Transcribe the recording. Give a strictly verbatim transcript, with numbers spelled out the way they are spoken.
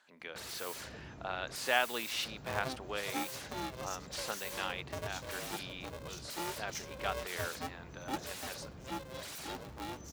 Good. So, uh, sadly, she passed away um, Sunday night after he was after he got there, and, uh, and has